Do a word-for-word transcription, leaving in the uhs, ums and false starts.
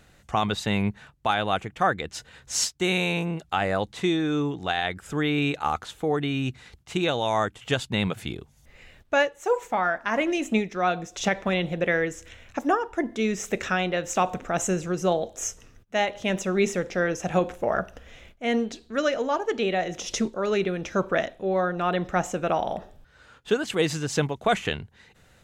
promising biologic targets. Sting, I L two, L A G three, O X forty, T L R, to just name a few. But so far, adding these new drugs to checkpoint inhibitors have not produced the kind of stop the presses results that cancer researchers had hoped for. And really, a lot of the data is just too early to interpret or not impressive at all. So this raises a simple question.